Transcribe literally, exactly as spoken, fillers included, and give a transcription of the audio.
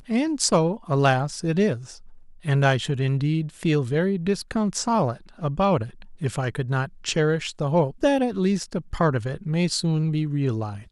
And so, alas, it is, and I should indeed feel very disconsolate about it if I could not cherish the hope that at least a part of it may soon be realized.